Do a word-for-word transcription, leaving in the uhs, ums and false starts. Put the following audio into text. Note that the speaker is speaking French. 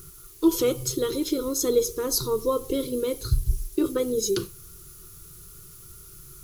En fait, la référence à l'espace renvoie au périmètre urbanisé.